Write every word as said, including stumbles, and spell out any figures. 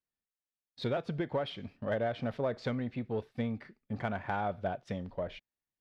So that's a big question, right, Ash? And I feel like so many people think and kind of have that same question.